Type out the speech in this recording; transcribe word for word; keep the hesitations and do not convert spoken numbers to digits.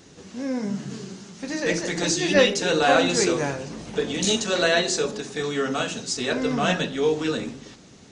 Mm. But is it, is because it, you need to allow yourself, though? But you need to allow yourself to feel your emotions. See, at mm. the moment you're willing